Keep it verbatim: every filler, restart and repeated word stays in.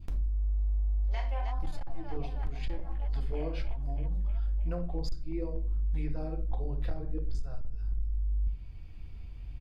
Os seguidores do chefe de voz comum não conseguiam lidar com a carga pesada.